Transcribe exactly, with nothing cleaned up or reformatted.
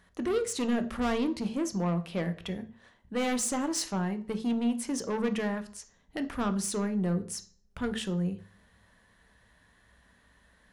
The banks do not pry into his moral character. They are satisfied that he meets his overdrafts and promissory notes punctually.